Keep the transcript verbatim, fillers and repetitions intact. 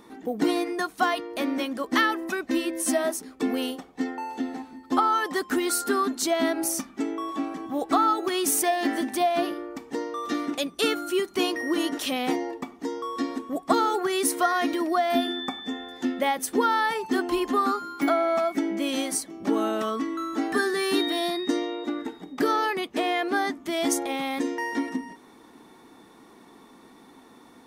We'll win the fight and then go out for pizzas. We are the Crystal Gems. We'll always save the day. And if you think we can't, we'll always find a way. That's why the people of this world believe in garnet, amethyst, and